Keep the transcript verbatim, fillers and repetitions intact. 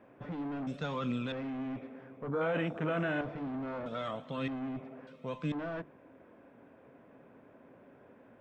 فيمن توليت وبارك لنا فيما أعطيت وقنا